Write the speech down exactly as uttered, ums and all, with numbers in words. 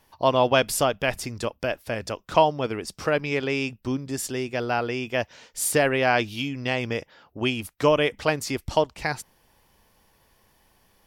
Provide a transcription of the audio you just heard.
on our website, betting dot betfair dot com, whether it's Premier League, Bundesliga, La Liga, Serie A, you name it, we've got it. Plenty of podcasts